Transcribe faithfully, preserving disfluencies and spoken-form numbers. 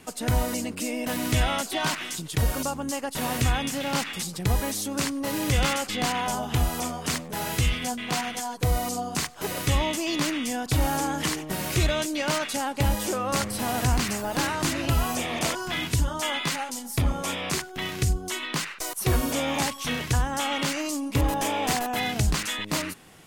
잘 어울리는 그런 여자 김치볶음밥은 내가 잘 만들어 대신 잘 먹을 수 있는 여자 너희가 많아도 보이는 여자 그런 여자가 좋더라 내 바람이 척하면서 참고할 줄 아는 걸